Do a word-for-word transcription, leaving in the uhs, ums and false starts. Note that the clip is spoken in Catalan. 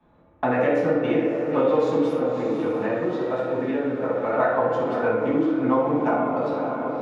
En aquest sentit, tots els substantius japonesos es podrien interpretar com substantius no mutables.